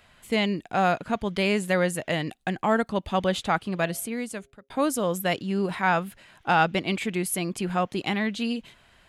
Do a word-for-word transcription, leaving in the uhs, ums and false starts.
Within uh, a couple of days, there was an, an article published talking about a series of proposals that you have uh, been introducing to help the energy